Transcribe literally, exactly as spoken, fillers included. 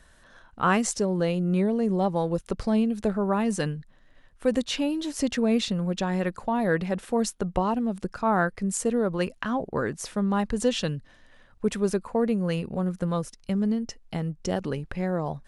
I still lay nearly level with the plane of the horizon, for the change of situation which I had acquired had forced the bottom of the car considerably outwards from my position, which was accordingly one of the most imminent and deadly peril.